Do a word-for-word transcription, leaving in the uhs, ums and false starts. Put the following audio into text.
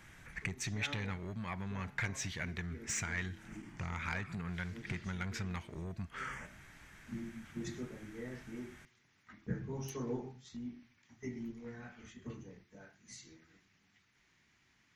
geht ziemlich steil nach oben, aber man kann sich an dem Seil da halten und dann geht man langsam nach oben. Questo tagliere che il percorso lo si delinea e si progetta insieme.